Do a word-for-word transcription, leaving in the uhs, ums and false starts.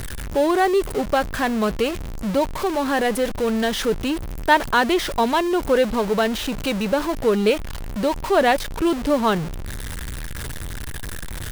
পৌরাণিক উপাখ্যান মতে, দক্ষ মহারাজের কন্যা সতী তাঁর আদেশ অমান্য করে ভগবান শিবকে বিবাহ করলে দক্ষরাজ ক্রুদ্ধ হন।